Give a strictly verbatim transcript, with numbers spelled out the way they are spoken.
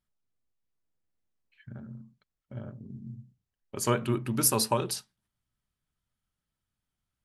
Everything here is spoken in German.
Okay. Ähm, was soll, du, du bist aus Holz?